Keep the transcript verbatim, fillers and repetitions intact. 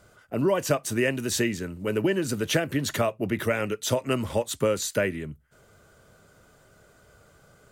and right up to the end of the season, when the winners of the Champions Cup will be crowned at Tottenham Hotspur Stadium.